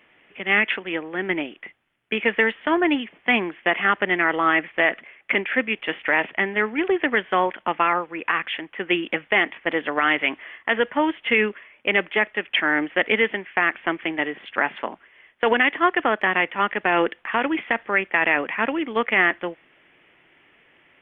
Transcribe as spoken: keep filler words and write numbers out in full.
we can actually eliminate. Because there are so many things that happen in our lives that contribute to stress, and they're really the result of our reaction to the event that is arising, as opposed to, in objective terms, that it is in fact something that is stressful. So when I talk about that, I talk about how do we separate that out? How do we look at the